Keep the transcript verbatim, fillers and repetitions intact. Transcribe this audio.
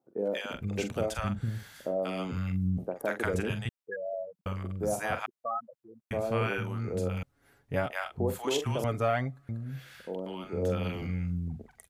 Der ja, Sprinter, ähm, da kannte, kannte der nicht. Der, ähm, sehr, sehr hart gefahren auf jeden Fall. Fall. Und, und äh, ja, ja furchtlos kann man sagen. Und, und ähm,